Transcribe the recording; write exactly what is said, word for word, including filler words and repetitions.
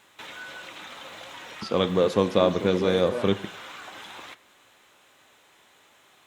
اسالك بقى سؤال صعب كده زي افريقيا.